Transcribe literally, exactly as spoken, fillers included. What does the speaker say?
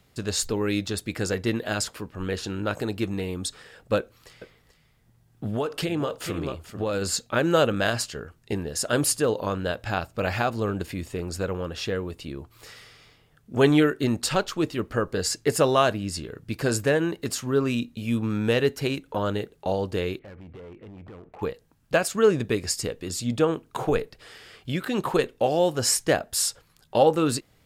to this story just because I didn't ask for permission. I'm not going to give names, but what came up for me was I'm not a master in this. I'm still on that path, but I have learned a few things that I want to share with you. When you're in touch with your purpose, it's a lot easier because then it's really you meditate on it all day, every day, and you don't quit. That's really the biggest tip is you don't quit. You can quit all the steps, all those